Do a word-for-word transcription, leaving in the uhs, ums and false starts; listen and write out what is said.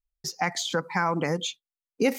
extra poundage. If